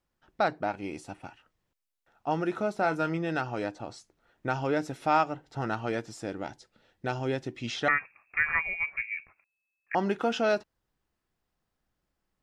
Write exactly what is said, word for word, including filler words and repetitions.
بعد بقیه سفر. آمریکا سرزمین نهایت هاست. نهایت فقر تا نهایت ثروت، نهایت پیشرفت. آمریکا شاید